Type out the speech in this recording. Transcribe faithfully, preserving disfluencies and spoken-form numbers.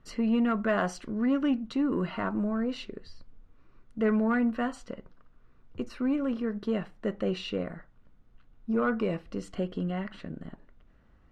who you know best really do have more issues. They're more invested. It's really your gift that they share. Your gift is taking action then.